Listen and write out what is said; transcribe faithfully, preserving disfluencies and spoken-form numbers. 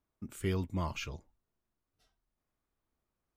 Field Marshal.